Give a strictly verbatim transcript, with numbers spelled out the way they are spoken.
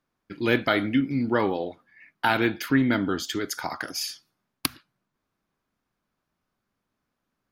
led by Newton Rowell, added three members to its caucus.